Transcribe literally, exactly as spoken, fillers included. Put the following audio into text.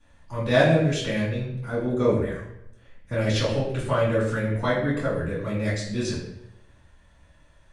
On that understanding, I will go now, and I shall hope to find our friend quite recovered at my next visit.